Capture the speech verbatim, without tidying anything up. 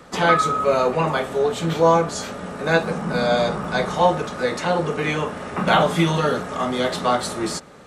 Tags of uh, one of my Fullerton vlogs, and that uh, I called the, I titled the video Battlefield Earth on the Xbox three sixty.